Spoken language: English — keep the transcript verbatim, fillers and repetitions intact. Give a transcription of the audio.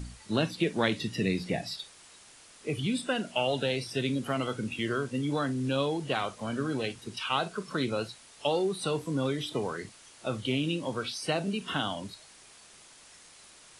Let's get right to today's guest. If you spend all day sitting in front of a computer, then you are no doubt going to relate to Todd Kopriva's oh so familiar story of gaining over seventy pounds